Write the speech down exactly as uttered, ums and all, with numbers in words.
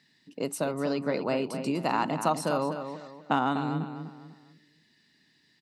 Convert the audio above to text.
it's a really great way to do that. It's also, um,